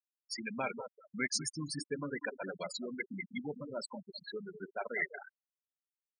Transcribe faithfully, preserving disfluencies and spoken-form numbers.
Sin embargo, no existe un sistema de catalogación definitivo para las composiciones de esta regla.